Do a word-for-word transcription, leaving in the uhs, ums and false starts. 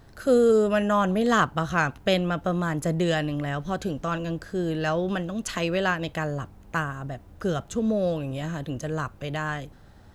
คือมันนอนไม่หลับอะค่ะเป็นมาประมาณจะเดือนหนึ่งแล้วพอถึงตอนกลางคืนแล้วมันต้องใช้เวลาในการหลับตาแบบเกือบชั่วโมงอย่างเงี้ยค่ะถึงจะหลับไปได้